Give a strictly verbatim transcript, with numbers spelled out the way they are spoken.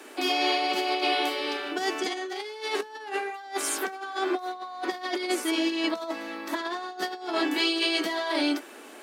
but deliver us from all that is evil. Hallowed be thy name.